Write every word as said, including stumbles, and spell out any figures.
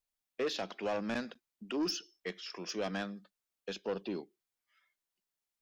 És actualment d'ús exclusivament esportiu.